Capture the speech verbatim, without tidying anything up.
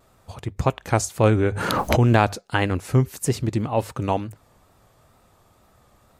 auch die Podcast-Folge hunderteinundfünfzig mit ihm aufgenommen.